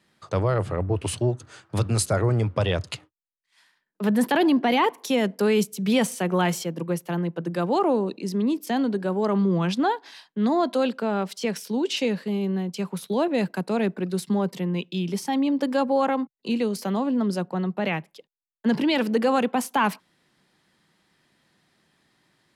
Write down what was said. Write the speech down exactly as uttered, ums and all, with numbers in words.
товаров, работ, услуг в одностороннем порядке. В одностороннем порядке, то есть без согласия другой стороны по договору, изменить цену договора можно, но только в тех случаях и на тех условиях, которые предусмотрены или самим договором, или установленном законом порядке. Например, в договоре поставки